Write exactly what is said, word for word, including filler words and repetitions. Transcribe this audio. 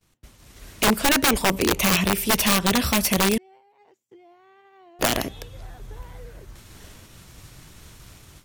امکان بالقوه تحریف یا تغییر خاطره دارد.